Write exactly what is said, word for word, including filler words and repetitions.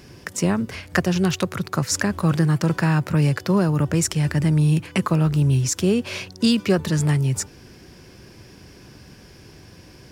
Katarzyna Sztop-Rutkowska, koordynatorka projektu Europejskiej Akademii Ekologii Miejskiej i Piotr Znaniecki,